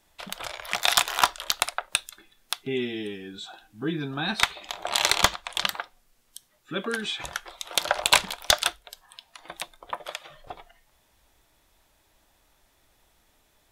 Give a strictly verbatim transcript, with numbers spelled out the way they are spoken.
is breathing mask, flippers,